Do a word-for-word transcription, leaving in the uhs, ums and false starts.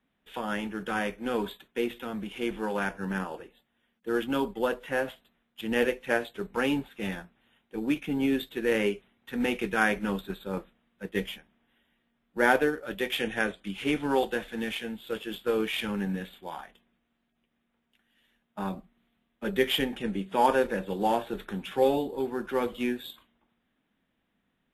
find or diagnosed based on behavioral abnormalities. There is no blood test, genetic test, or brain scan that we can use today to make a diagnosis of addiction. Rather, addiction has behavioral definitions such as those shown in this slide. Um, addiction can be thought of as a loss of control over drug use.